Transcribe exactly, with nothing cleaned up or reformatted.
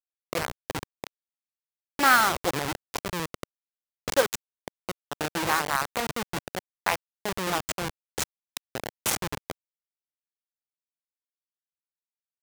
那我们嗯，这一样啊，但是还一定要注意。